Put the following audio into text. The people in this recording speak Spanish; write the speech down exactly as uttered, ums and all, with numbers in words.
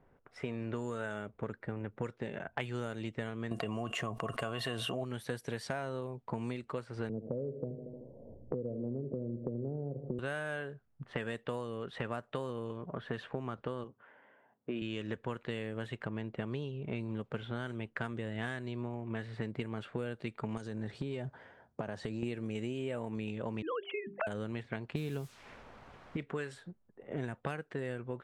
Sin duda, porque un deporte ayuda literalmente mucho, porque a veces uno está estresado con mil cosas en la cabeza, pero al momento de entrenar, sudar, se ve todo, se va todo, o se esfuma todo. Y el deporte básicamente a mí, en lo personal, me cambia de ánimo, me hace sentir más fuerte y con más energía para seguir mi día o mi, o mi noche, para dormir tranquilo. Y pues en la parte del boxeo,